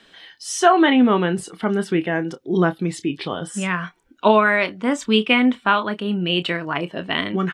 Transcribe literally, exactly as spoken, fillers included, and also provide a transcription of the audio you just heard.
So many moments from this weekend left me speechless. Yeah. Or this weekend felt like a major life event. one